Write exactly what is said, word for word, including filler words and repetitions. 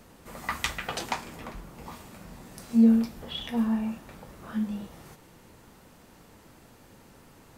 Yorkshire honey.